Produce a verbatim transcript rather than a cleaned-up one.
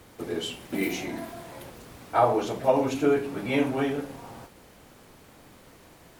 with this issue. I was opposed to it to begin with.